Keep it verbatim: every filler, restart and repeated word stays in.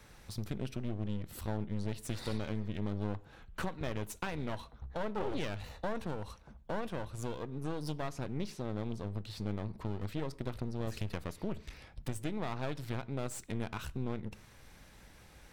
aus dem Fitnessstudio, wo die Frauen Ü sechzig dann da irgendwie immer so, kommt Mädels, einen noch und hoch, hier und hoch und hoch. So, so, so war es halt nicht, sondern wir haben uns auch wirklich eine Choreografie ausgedacht und sowas. Klingt ja fast gut. Das Ding war halt, wir hatten das in der achten, neunten